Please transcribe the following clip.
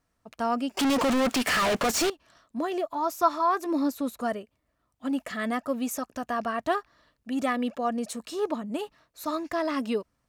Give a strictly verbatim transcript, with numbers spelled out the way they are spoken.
हप्ताअघि किनेको रोटी खाएपछि मैले असहज महसुस गरेँ अनि खानाको विषाक्तताबाट बिरामी पर्नेछु कि भन्ने शङ्का लाग्यो।